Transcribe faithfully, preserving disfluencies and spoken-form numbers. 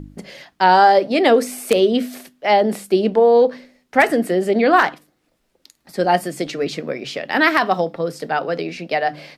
uh, you know, safe and stable presences in your life. So that's a situation where you should. And I have a whole post about whether you should get a